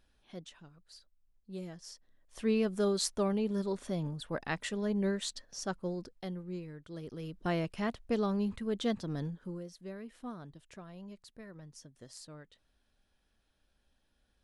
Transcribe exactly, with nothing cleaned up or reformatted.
Hedgehogs. Yes, three of those thorny little things were actually nursed, suckled, and reared lately by a cat belonging to a gentleman who is very fond of trying experiments of this sort.